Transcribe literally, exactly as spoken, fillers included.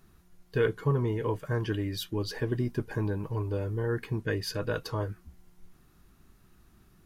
The economy of Angeles was heavily dependent on the American base at that time.